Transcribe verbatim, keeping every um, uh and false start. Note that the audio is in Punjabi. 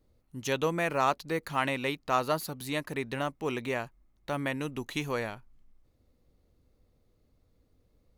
ਜਦੋਂ ਮੈਂ ਰਾਤ ਦੇ ਖਾਣੇ ਲਈ ਤਾਜ਼ਾ ਸਬਜ਼ੀਆਂ ਖ਼ਰੀਦਣਾ ਭੁੱਲ ਗਿਆ ਤਾਂ ਮੈਨੂੰ ਦੁਖੀ ਹੋਇਆ।